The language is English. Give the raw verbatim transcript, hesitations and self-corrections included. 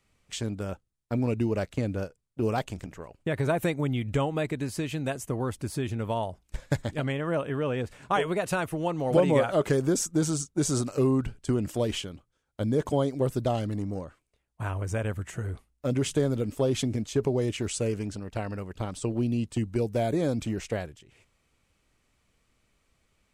and uh, I'm going to do what I can to do what I can control. Yeah, because I think when you don't make a decision, that's the worst decision of all. I mean, it really, it really is. All right, we got time for one more. What one do you more. got? Okay, this this is this is an ode to inflation. A nickel ain't worth a dime anymore. Wow, is that ever true? Understand that inflation can chip away at your savings and retirement over time. So we need to build that into your strategy.